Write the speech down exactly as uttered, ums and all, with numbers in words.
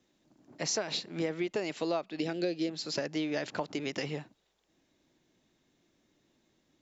As such, we have written a follow-up to the Hunger Games society we have cultivated here.